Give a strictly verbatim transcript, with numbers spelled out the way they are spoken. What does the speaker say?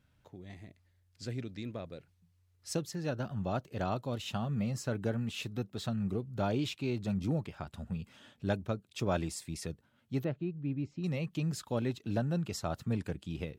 हुए हैं। ज़हीरुद्दीन बाबर। सबसे ज़्यादा अमवात इराक और शाम में सरगर्म शिद्दत पसंद ग्रुप दाइश के जंगजुओं के हाथों हुई, लगभग चवालीस फीसद। ये तहकीक बीबीसी ने किंग्स कॉलेज लंदन के साथ मिलकर की है।